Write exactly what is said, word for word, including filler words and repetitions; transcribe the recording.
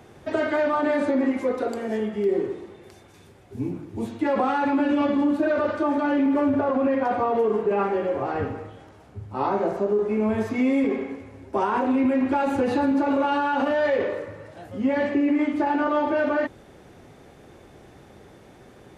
पैमाने से असेंबली को चलने नहीं दिए। उसके बाद में जो दूसरे बच्चों का इनकाउंटर होने का था वो रुक गया मेरे भाई। आज असदुद्दीन ओवैसी पार्लियामेंट का सेशन चल रहा है, ये टीवी चैनलों पे बैठ